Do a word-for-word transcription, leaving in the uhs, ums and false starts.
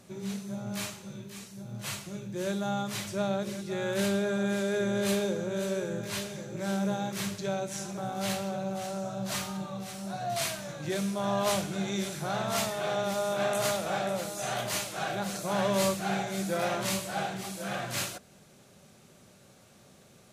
دلم تنگه نرنج از من، یه ماهی هست نخوابیدم